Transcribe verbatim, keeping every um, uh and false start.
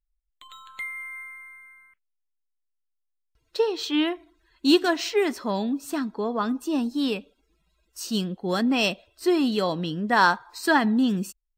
这时，一个侍从向国王建议，请国内最有名的算命